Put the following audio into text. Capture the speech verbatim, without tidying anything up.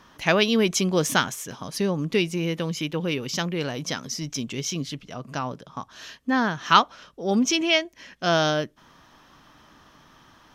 台湾因为经过 SARS 哈，所以我们对这些东西都会有相对来讲是警觉性是比较高的哈。那好，我们今天呃。